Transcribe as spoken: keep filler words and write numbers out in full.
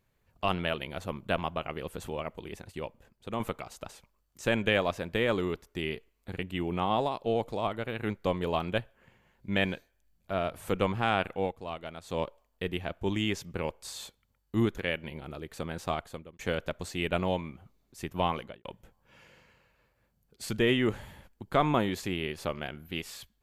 anmälningar som, där man bara vill försvåra polisens jobb. Så de förkastas. Sen delas en del ut till regionala åklagare runt om i landet. Men uh, för de här åklagarna så är de här polisbrottsutredningarna liksom en sak som de sköter på sidan om sitt vanliga jobb. Så det är ju, kan man ju se som en viss